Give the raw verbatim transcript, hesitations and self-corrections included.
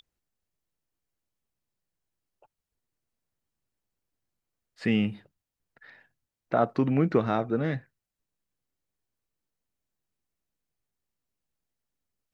Sim, tá tudo muito rápido, né?